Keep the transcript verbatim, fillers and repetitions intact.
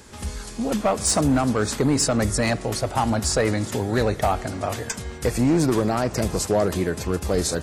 What about some numbers? Give me some examples of how much savings we're really talking about here. If you use the Rinnai tankless water heater to replace a